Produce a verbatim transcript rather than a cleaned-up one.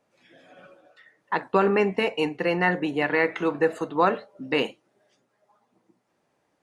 Actualmente entrena al Villarreal Club de Fútbol "B".